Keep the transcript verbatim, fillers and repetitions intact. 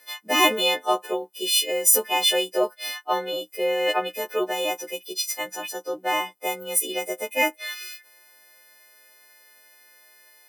bármilyen apró kis szokásaitok, amik, amikkel próbáljátok egy kicsit fenntarthatóbbá tenni az életeteket.